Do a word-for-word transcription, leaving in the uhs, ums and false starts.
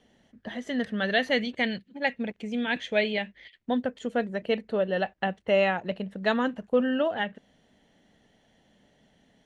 تحس ان في المدرسة دي كان اهلك مركزين معاك شوية، مامتك تشوفك ذاكرت ولا لأ بتاع، لكن في الجامعة انت كله اعت-